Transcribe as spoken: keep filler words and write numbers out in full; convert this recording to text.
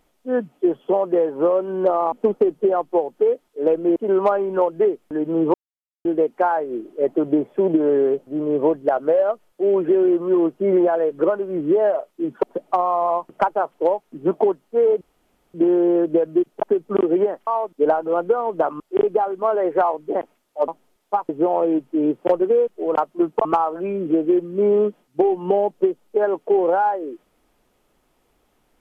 Ce sont des zones euh, tout été emportées, les musulmans inondés. Le niveau des cailles est au-dessous de, du niveau de la mer. Pour Jérémie aussi, il y a les grandes rivières qui sont en catastrophe. Du côté de, de, de, de plus rien, de la grandeur, également les jardins. Ils ont été effondrés pour la plupart. Marie, Jérémie, Beaumont, Pestel, Corail.